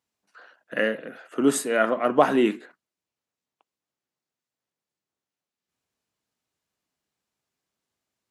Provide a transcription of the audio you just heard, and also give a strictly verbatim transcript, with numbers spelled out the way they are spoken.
آه، فلوس أر- ارباح ليك.